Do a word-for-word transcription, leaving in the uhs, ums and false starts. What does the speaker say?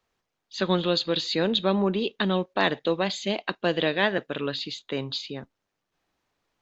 Segons les versions va morir en el part o va ser apedregada per l'assistència.